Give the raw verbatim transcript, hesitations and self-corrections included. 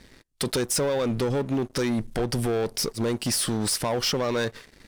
toto je celé len dohodnutý podvod, zmenky sú sfalšované.